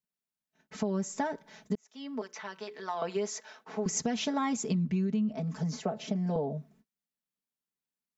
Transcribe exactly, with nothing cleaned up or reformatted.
For a start, the scheme will target lawyers who specialize in building and construction law.